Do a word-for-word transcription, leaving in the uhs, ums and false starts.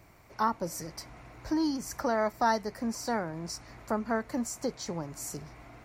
Opposite. Please clarify the concerns from her constituency.